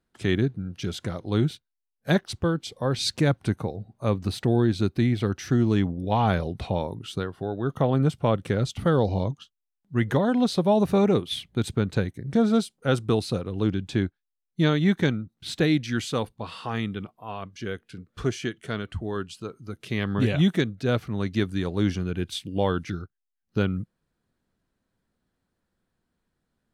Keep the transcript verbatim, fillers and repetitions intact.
fabricated and just got loose. Experts are skeptical of the stories that these are truly wild hogs. Therefore, we're calling this podcast Feral Hogs, regardless of all the photos that's been taken. Because as, as Bill said, alluded to, you know, you can stage yourself behind an object and push it kind of towards the, the camera. Yeah. You can definitely give the illusion that it's larger than